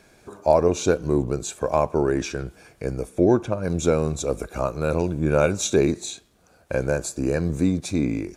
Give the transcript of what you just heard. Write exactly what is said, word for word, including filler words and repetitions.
auto set movements for operation in the four time zones of the continental United States, and that's the M V T,